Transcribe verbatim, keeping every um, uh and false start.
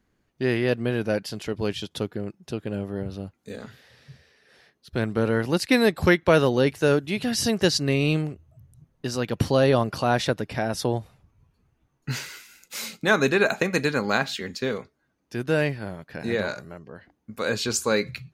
Yeah, he admitted that since Triple H just took him, took it over as a... Yeah. It's been better. Let's get into Quake by the Lake, though. Do you guys think this name is like a play on Clash at the Castle? No, they did it. I think they did it last year, too. Did they? Oh, okay. Yeah. I don't remember. But it's just like,